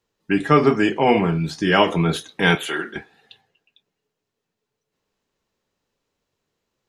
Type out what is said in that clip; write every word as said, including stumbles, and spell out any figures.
Because of the omens, the alchemist answered.